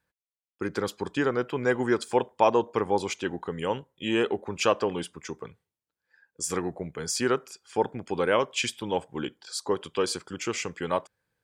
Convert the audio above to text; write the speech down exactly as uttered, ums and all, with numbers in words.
При транспортирането неговият Форд пада от превозващия го камион и е окончателно изпочупен. За да го компенсират, Форд му подаряват чисто нов болид, с който той се включва в шампионат